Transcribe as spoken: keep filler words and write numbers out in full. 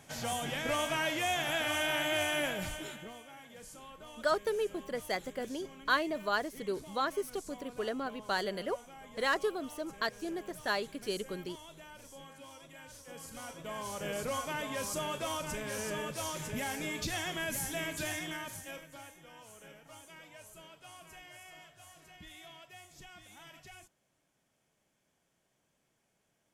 గౌతమీపుత్ర శాతకర్ణి, ఆయన వారసుడు వాసిష్ఠపుత్రి పులమావి పాలనలో రాజవంశం అత్యున్నత స్థాయికి చేరుకుంది.